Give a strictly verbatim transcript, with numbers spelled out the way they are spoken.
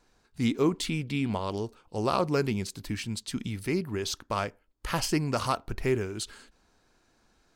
The O T D model allowed lending institutions to evade risk by passing the hot potatoes